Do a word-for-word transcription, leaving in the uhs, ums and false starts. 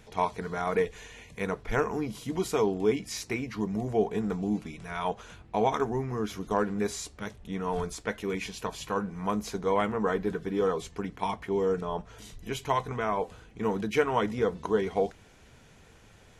talking about it. And apparently he was a late stage removal in the movie. Now, a lot of rumors regarding this spec, you know, and speculation stuff started months ago. I remember I did a video that was pretty popular, and um, just talking about, you know, the general idea of Grey Hulk.